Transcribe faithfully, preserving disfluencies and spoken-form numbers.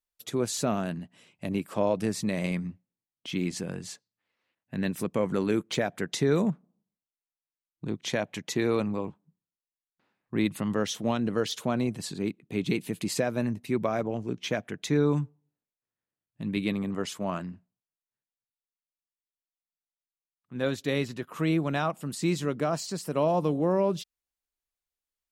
to a son, and he called his name Jesus. And then flip over to Luke chapter two. Luke chapter two, and we'll read from verse one to verse twenty. This is eight, page eight fifty-seven in the Pew Bible, Luke chapter two, and beginning in verse one. In those days, a decree went out from Caesar Augustus that all the world